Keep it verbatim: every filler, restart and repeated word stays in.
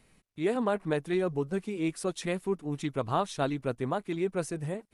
यह मठ मैत्रेय बुद्ध की एक सौ छह फुट ऊंची प्रभावशाली प्रतिमा के लिए प्रसिद्ध है।